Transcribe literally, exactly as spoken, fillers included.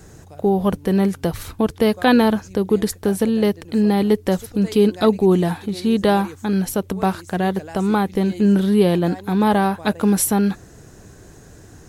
كو هرتنا التف هرتي كانر تقول استزلت إن لتف إنكين أقوله جيدا أن ستباخ قرار التماتن إن ريالا أمارا أكمسن